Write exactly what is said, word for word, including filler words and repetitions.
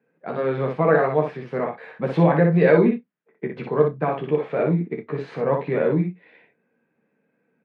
أنا مش باتفرّج على مصري الصراحة، بس هو عجبني أوي، الديكورات بتاعته تحفة أوي، القصة راقية أوي.